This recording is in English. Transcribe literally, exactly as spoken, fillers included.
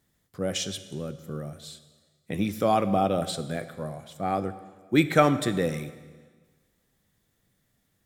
precious blood for us. And he thought about us on that cross. Father, we come today